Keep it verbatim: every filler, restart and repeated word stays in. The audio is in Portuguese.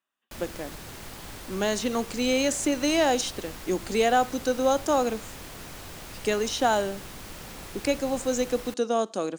Bacana. Mas eu não queria esse C D extra. Eu queria era a puta do autógrafo. Fiquei lixada. O que é que eu vou fazer com a puta do autógrafo?